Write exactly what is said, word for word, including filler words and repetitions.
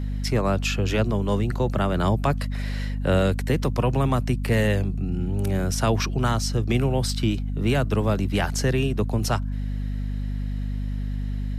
Vysielač žiadnou novinkou, práve naopak. K tejto problematike sa už u nás v minulosti vyjadrovali viacerí, dokonca